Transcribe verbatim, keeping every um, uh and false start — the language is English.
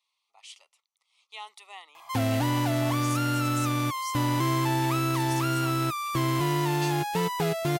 başladı. Jan Duany